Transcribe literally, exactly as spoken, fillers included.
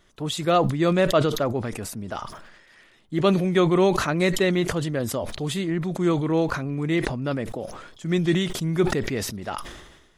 도시가 위험에 빠졌다고 밝혔습니다. 이번 공격으로 강해댐이 터지면서 도시 일부 구역으로 강물이 범람했고 주민들이 긴급 대피했습니다.